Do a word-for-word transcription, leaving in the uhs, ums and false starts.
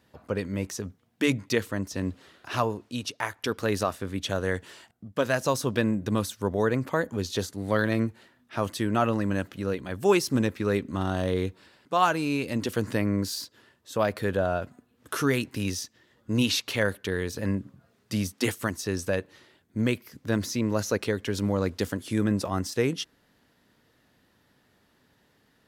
but it makes a big difference in how each actor plays off of each other. But that's also been the most rewarding part, was just learning how to not only manipulate my voice, manipulate my body and different things so I could uh, create these niche characters and these differences that make them seem less like characters and more like different humans on stage.